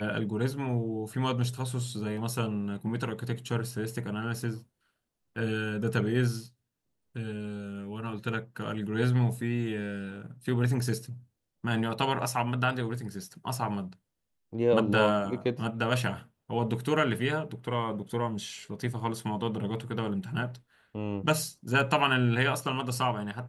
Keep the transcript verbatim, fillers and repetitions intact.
الجوريزم، وفي مواد مش تخصص زي مثلا كمبيوتر اركتكتشر، ستاتستيك اناليسيز، داتابيز. وانا قلت لك الجوريزم، وفي آه، في اوبريتنج سيستم. يعني يعتبر اصعب ماده عندي اوبريتنج سيستم، اصعب ماده. يا ماده الله، ليه كده؟ ماده بشعه. هو الدكتوره اللي فيها دكتوره دكتوره مش لطيفه خالص في موضوع الدرجات وكده والامتحانات. امم. بس زائد طبعا اللي هي اصلا ماده صعبه يعني.